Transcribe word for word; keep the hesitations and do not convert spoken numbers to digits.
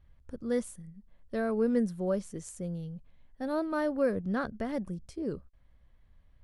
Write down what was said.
But listen, there are women's voices singing, and on my word, not badly too.